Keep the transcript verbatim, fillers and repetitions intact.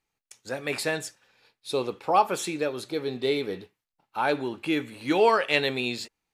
Does that make sense? So the prophecy that was given David, I will give your enemies